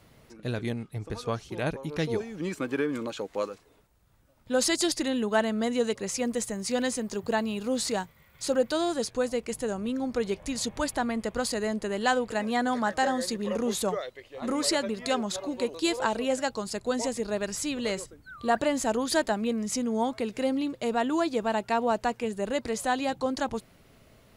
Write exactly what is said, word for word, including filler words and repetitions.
El avión empezó a girar y cayó. Los hechos tienen lugar en medio de crecientes tensiones entre Ucrania y Rusia, sobre todo después de que este domingo un proyectil supuestamente procedente del lado ucraniano matara a un civil ruso. Rusia advirtió a Moscú que Kiev arriesga consecuencias irreversibles. La prensa rusa también insinuó que el Kremlin evalúa llevar a cabo ataques de represalia contra